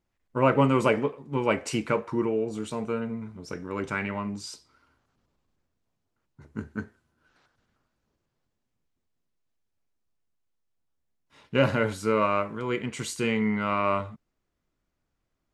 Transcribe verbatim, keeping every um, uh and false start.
Or like one of those like li- little like teacup poodles or something. Those like really tiny ones. Yeah, there's a really interesting uh